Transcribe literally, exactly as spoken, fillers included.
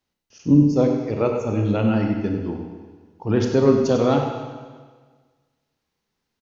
Zuntzak erratzaren lana egiten du. Kolesterol txarra